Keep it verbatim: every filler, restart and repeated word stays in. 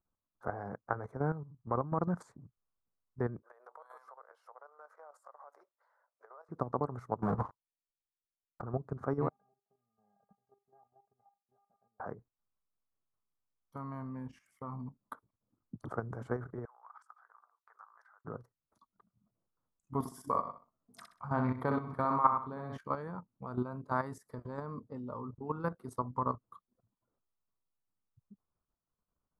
فانا كده بدمر نفسي، لان لان برضه الشغل الشغلانه اللي انا فيها الصراحه دي دلوقتي تعتبر مش مضمونه. انا ممكن في اي مم. وقت حاجه. تمام ماشي فاهمة. فانت شايف ايه هو احسن حاجه ممكن اعملها دلوقتي؟ بص بقى، هنتكلم كلام عقلاني شوية ولا أنت عايز كلام اللي أقوله لك يصبرك؟